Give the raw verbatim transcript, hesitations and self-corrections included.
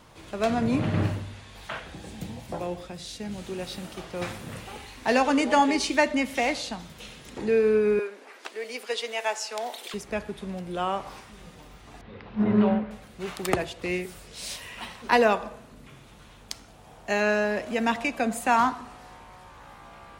Ça va, mamie? Baruch Hashem, Odou Hashem Kitov. Alors, on est dans Meshivat Nefesh, le, le livre Régénération. J'espère que tout le monde l'a. Sinon, vous pouvez l'acheter. Alors, il euh, y a marqué comme ça.